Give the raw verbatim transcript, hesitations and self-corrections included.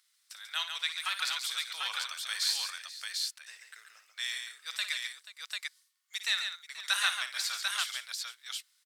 Ne on kuitenkin aika semmoisia tuoreita pestejä. Kyllä. Niin jotenkin, jotenkin miten niin tähän mennessä, tähän mennessä, jos